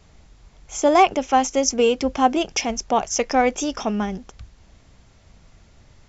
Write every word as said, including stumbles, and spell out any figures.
Select The fastest Way to Public Transport Security Command